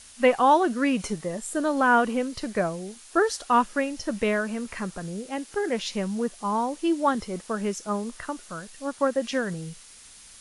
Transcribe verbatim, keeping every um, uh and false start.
They all agreed to this and allowed him to go, first offering to bear him company and furnish him with all he wanted for his own comfort or for the journey.